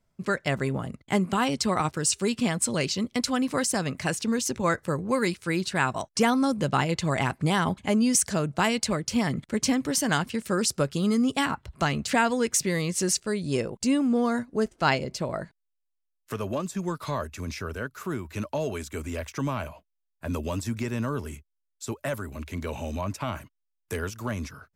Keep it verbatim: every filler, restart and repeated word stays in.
for everyone. And Viator offers free cancellation and twenty-four seven customer support for worry-free travel. Download the Viator app now and use code Viator ten for ten percent off your first booking in the app. Find travel experiences for you. Do more with Viator. For the ones who work hard to ensure their crew can always go the extra mile, and the ones who get in early so everyone can go home on time, there's Grainger,